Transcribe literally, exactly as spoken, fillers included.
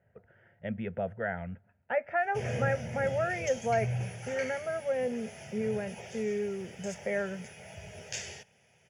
and be above ground. I kind of, my, my worry is like, do you remember when you went to the fair